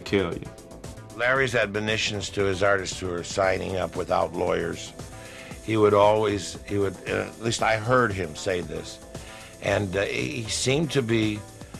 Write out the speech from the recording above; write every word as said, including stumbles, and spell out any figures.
kill you. Larry's admonitions to his artists who are signing up without lawyers, he would always, he would, uh, at least I heard him say this, and uh, he seemed to be